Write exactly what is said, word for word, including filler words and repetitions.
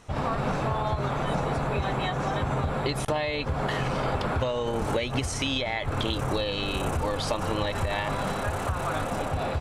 It's like the Legacy at Gateway or something like that.